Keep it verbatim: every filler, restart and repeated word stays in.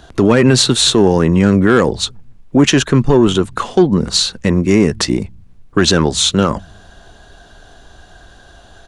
the whiteness of soul in young girls, which is composed of coldness and gaiety, resembles snow.